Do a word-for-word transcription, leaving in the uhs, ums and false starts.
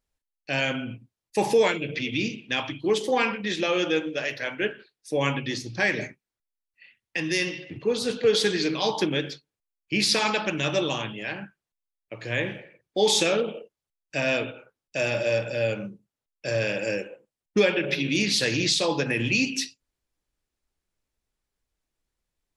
um, for four hundred P V. Now, because four hundred is lower than the eight hundred, four hundred is the pay lane. And then because this person is an ultimate, he signed up another line, yeah? Okay. Also, uh, uh, uh, um, uh, uh, two hundred P V, so he sold an elite.